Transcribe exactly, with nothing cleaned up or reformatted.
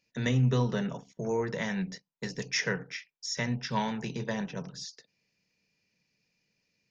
The main building of Ford End is the church Saint John the Evangelist.